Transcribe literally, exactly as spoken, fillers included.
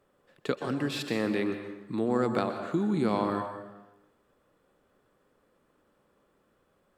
to understanding more about who we are